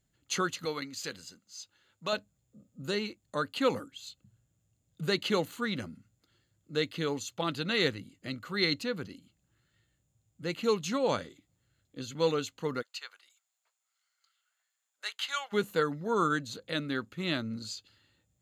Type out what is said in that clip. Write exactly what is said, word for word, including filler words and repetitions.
church-going citizens, but they are killers. They kill freedom. They kill spontaneity and creativity. They kill joy as well as productivity. They kill with their words and their pens